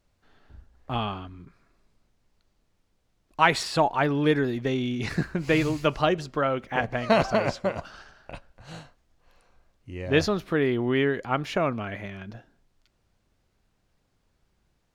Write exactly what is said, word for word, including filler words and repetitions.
Um, I saw, I literally, they, they, the pipes broke at Pankhurst High School. Yeah. This one's pretty weird. I'm showing my hand.